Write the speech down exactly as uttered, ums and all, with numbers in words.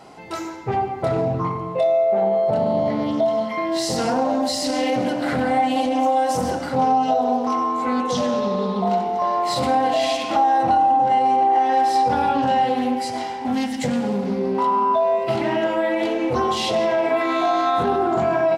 Some say the crane was the culprit too, stretched by the weight as her legs withdrew, carrying the cherry.